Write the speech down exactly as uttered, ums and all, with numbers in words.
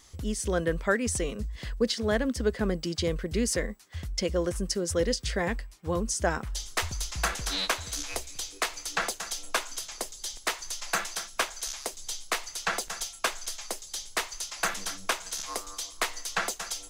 East London party scene, which led him to become a D J and producer. Take a listen to his latest track, Won't Stop.